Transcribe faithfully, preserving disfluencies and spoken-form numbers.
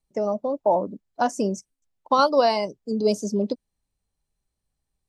Eu não concordo. Assim, quando é em doenças muito